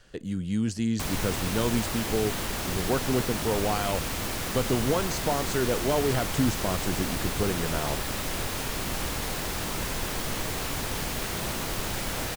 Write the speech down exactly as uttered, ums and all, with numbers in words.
that you use these because we know these people, we've been working with them for a while. But the one sponsor that, well, we have two sponsors that you can put in your mouth.